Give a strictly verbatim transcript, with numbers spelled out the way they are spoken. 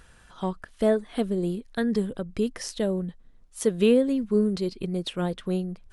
Hawk fell heavily under a big stone, severely wounded in its right wing.